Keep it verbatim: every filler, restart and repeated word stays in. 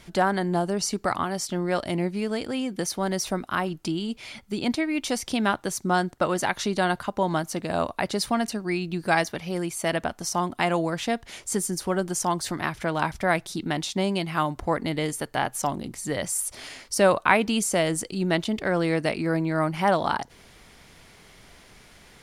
done another super honest and real interview lately. This one is from I D. The interview just came out this month, but was actually done a couple of months ago. I just wanted to read you guys what Haley said about the song Idol Worship, since it's one of the songs from After Laughter I keep mentioning and how important it is that that song exists. So I D says, you mentioned earlier that you're in your own head a lot.